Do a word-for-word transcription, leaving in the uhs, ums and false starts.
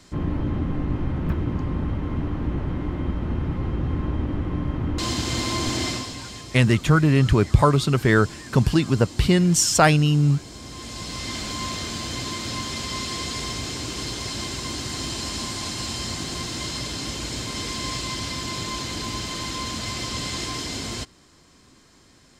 And they turned it into a partisan affair, complete with a pin signing.